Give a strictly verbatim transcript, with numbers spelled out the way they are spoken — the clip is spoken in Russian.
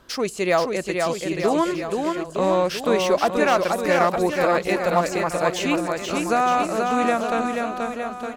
Большой сериал, Большой это сериал, Тихий Дон, Дон, э, что еще? Операторская работа, это Максим Осадчий за дуэлянта.